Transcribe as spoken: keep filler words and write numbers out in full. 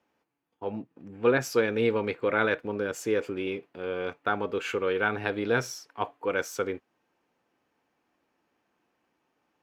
ha lesz olyan év, amikor rá lehet mondani a Seattle-i uh, támadósor, hogy run heavy lesz, akkor ez szerint